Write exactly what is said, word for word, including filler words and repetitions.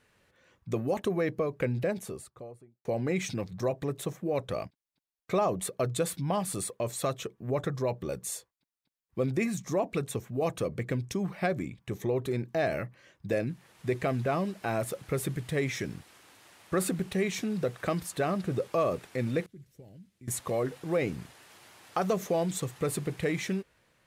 The water vapor condenses, causing formation of droplets of water. Clouds are just masses of such water droplets. When these droplets of water become too heavy to float in air, then they come down as precipitation. Precipitation that comes down to the earth in liquid form is called rain. Other forms of precipitation